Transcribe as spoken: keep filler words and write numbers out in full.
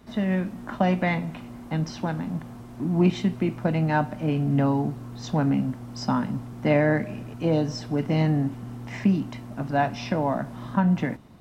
To Claybank and swimming, we should be putting up a no swimming sign. There is within feet of that shore hundreds